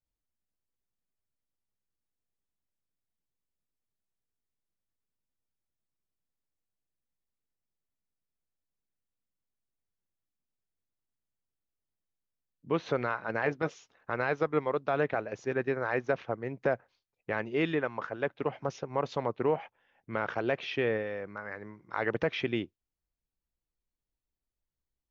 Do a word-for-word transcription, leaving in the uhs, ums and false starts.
بص، انا انا عايز بس انا عايز قبل ما ارد عليك على الاسئله دي، انا عايز افهم انت يعني ايه اللي لما خلاك تروح مثلا مرسى مطروح ما خلاكش، ما يعني ما عجبتكش ليه؟